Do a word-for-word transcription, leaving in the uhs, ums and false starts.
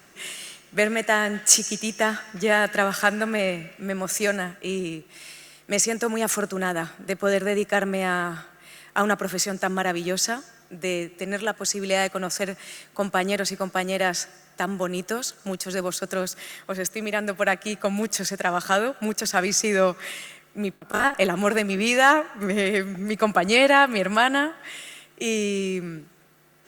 Verme tan chiquitita ya trabajando me, me emociona y me siento muy afortunada de poder dedicarme a, a una profesión tan maravillosa, de tener la posibilidad de conocer compañeros y compañeras tan bonitos. Muchos de vosotros os estoy mirando por aquí, con muchos he trabajado, muchos habéis sido mi papá, el amor de mi vida, mi, mi compañera, mi hermana y,